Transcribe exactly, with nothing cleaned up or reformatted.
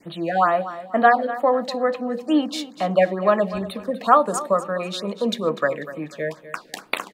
G I, and I look forward to working with each and every one of you to propel this corporation into a brighter future.